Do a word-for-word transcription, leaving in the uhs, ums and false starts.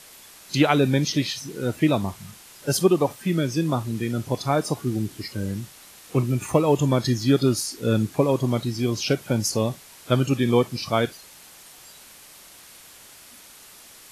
die alle menschlich äh, Fehler machen. Es würde doch viel mehr Sinn machen, denen ein Portal zur Verfügung zu stellen und ein vollautomatisiertes, äh, ein vollautomatisiertes Chatfenster, damit du den Leuten schreibst,